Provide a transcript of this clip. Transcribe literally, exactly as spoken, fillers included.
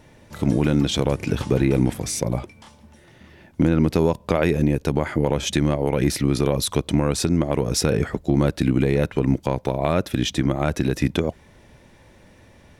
أولى النشرات الإخبارية المفصلة. من المتوقع أن يتمحور اجتماع رئيس الوزراء سكوت موريسون مع رؤساء حكومات الولايات والمقاطعات في الاجتماعات التي تعقد